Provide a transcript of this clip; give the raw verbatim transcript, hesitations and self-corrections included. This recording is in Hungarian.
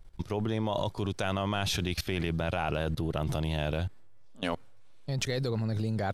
probléma, akkor utána a második fél évben rá lehet durrantani erre. Jó. Én csak egy dolgom mondok Lingard